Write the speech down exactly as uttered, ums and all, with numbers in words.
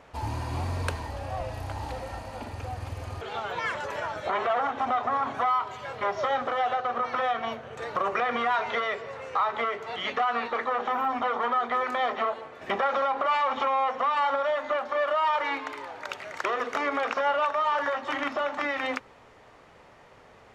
Quella ultima curva che sempre ha dato problemi, problemi anche, anche gli danno il percorso lungo come anche nel medio. Intanto un applauso va a Lorenzo Ferrari del team Serravalle Cicli Santini.